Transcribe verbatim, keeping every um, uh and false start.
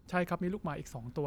ใช่ครับมีลูกหมาอีกสองตัว